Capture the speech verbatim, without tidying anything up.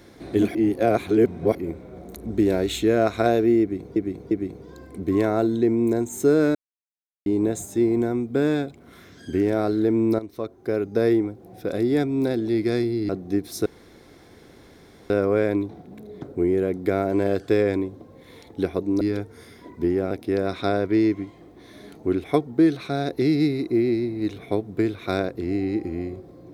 الحقيقة أحلى بوحي بيعيش يا حبيبي بي بيعلمنا نسى ينسينا امبارح بيعلمنا نفكر دايما في أيامنا اللي جاي عدي بثواني ويرجعنا تاني لحضننا بيعك يا حبيبي والحب الحقيقي الحب الحقيقي